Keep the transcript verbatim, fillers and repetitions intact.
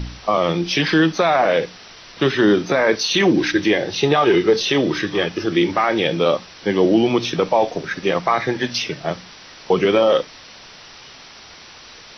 嗯，其实在就是在七五事件，新疆有一个七五事件，就是零八年的那个乌鲁木齐的暴恐事件发生之前，我觉得